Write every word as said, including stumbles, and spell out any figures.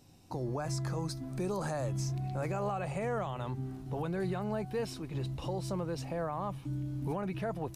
West Coast fiddleheads. Now, they got a lot of hair on them, but when they're young like this, we can just pull some of this hair off. We want to be careful with